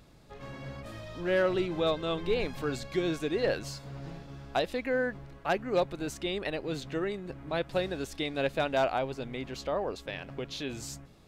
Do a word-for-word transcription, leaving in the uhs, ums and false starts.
rarely well-known game for as good as it is. I figured I grew up with this game, and it was during my playing of this game that I found out I was a major Star Wars fan, which is